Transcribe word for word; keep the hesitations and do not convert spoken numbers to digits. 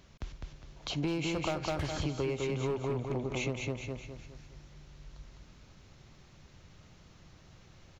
Тебе еще как спасибо, я чуть двойку не получил.